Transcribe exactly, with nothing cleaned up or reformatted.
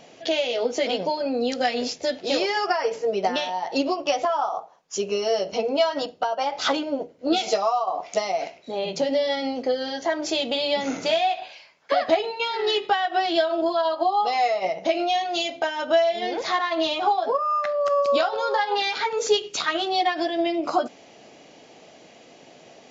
오케이, 옷을 응. 입고 온 이유가 있습죠? 이유가 있습니다. 네. 이분께서 지금 백년 입밥의 달인이시죠? 네. 네, 저는 그 삼십일 년째 그 백년 입밥을 연구하고 네. 백년 입밥을 음? 사랑해온 연우당의 한식 장인이라 그러면 거